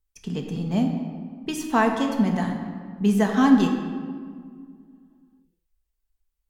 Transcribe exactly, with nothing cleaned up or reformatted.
etkilediğini biz fark etmeden bize hangi